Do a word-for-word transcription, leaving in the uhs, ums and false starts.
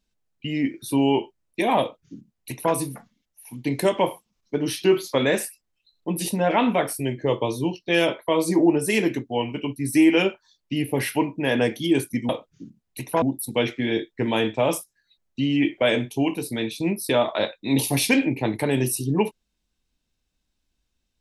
die so, ja, die quasi den Körper, wenn du stirbst, verlässt und sich einen heranwachsenden Körper sucht, der quasi ohne Seele geboren wird und die Seele die verschwundene Energie ist, die du, die du zum Beispiel gemeint hast, die bei einem Tod des Menschen ja äh, nicht verschwinden kann, die kann ja nicht sich in Luft